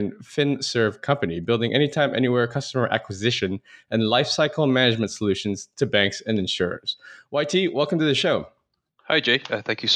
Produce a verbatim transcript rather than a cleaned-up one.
FinServ company, building anytime, anywhere customer acquisition and lifecycle management solutions to banks and insurers. Y T, welcome to the show. Hi, Jay. Uh, thank you